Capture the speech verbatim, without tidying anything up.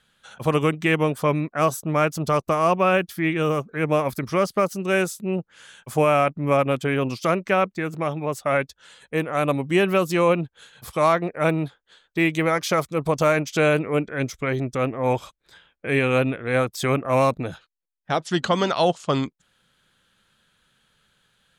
Von der Kundgebung vom ersten Mai zum Tag der Arbeit, wie immer auf dem Schlossplatz in Dresden. Vorher hatten wir natürlich unseren Stand gehabt, jetzt machen wir es halt in einer mobilen Version. Fragen an die Gewerkschaften und Parteien stellen und entsprechend dann auch ihren Reaktionen erwarten. Herzlich willkommen auch von